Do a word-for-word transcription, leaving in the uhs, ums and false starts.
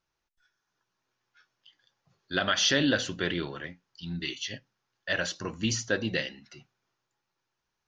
La mascella superiore, invece, era sprovvista di denti.